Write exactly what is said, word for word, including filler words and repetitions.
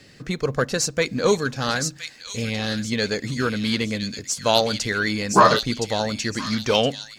people to participate in overtime, and you know that you're in a meeting and it's voluntary and right. other people volunteer but you don't,